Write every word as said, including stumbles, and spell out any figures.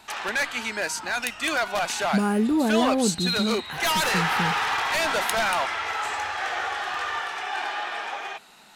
Bernecki, he missed. Now they do have last shot. Phillips to the hoop. Got it! And the foul.